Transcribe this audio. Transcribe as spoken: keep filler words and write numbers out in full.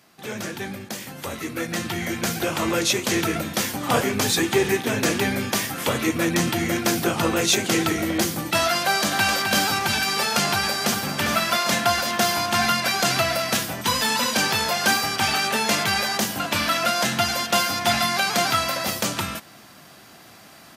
Dönelim, Fadime'nin düğününde halay çekelim. Halimize geri dönelim, Fadime'nin düğününde halay çekelim.